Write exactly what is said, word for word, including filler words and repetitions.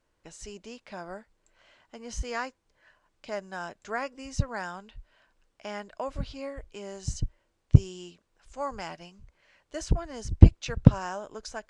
a C D cover. And you see I can uh, drag these around, and over here is the formatting. This one is picture pile. It looks like